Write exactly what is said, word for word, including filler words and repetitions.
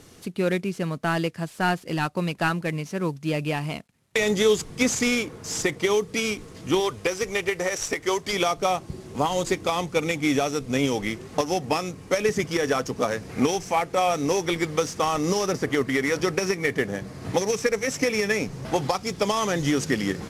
Security से मुतालिक हसास इलाकों में काम करने से रोक दिया गया है। एनजीओ किसी सिक्योरिटी जो डेजिग्नेटेड है सिक्योरिटी इलाका वहां उसे काम करने की इजाजत नहीं होगी और वो बंद पहले से किया जा चुका है। नो फाटा, no Gilgit Baltistan, no other security area जो डेजिग्नेटेड हैं, मगर वो सिर्फ इसके लिए नहीं, वो बाकी तमाम एनजीओ के लिए।